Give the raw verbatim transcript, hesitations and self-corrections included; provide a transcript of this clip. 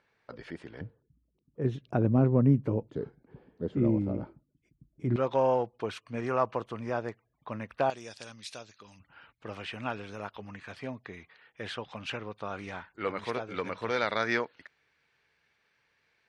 Es difícil, ¿eh? Es además bonito. Sí, es una y, gozada. Y luego, pues me dio la oportunidad de conectar y hacer amistad con profesionales de la comunicación, que eso conservo todavía. Lo mejor, lo mejor de la radio